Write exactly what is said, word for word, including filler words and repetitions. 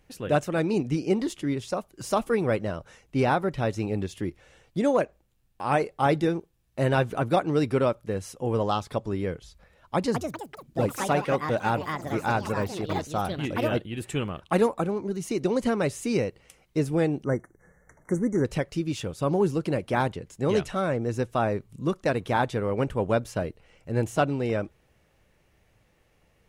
That's what I mean. The industry is suff- suffering right now. The advertising industry. You know what I I do, and I've I've gotten really good at this over the last couple of years. I just, I just like psych out the ad, the ads that I see on the side. You, like, you, you just tune them out. I don't I don't really see it. The only time I see it is when, like, because we do a tech T V show, so I'm always looking at gadgets. The only yeah. time is if I looked at a gadget or I went to a website and then suddenly um,